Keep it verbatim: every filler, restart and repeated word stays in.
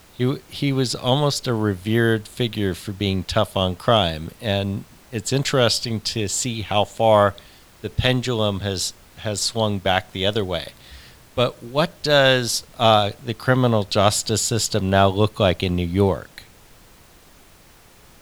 He, he was almost a revered figure for being tough on crime. And it's interesting to see how far the pendulum has, has swung back the other way. But what does uh, the criminal justice system now look like in New York?